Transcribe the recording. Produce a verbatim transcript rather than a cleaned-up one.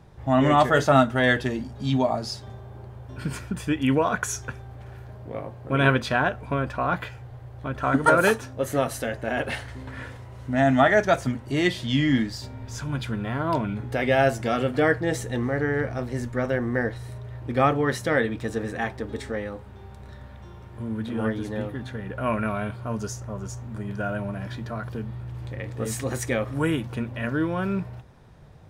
Well, I'm going to offer a silent prayer to Ewas. To the Ewoks? Well, want to have a chat? Want to talk? Want to talk about it? Let's not start that. Man, my guy's got some issues. So much renown. Dagaz, god of darkness and murderer of his brother Mirth. The God War started because of his act of betrayal. Oh, would you like the speaker know. trade? Oh no, I, I'll just I'll just leave that. I want to actually talk to. Okay, let's let's go. Wait, can everyone?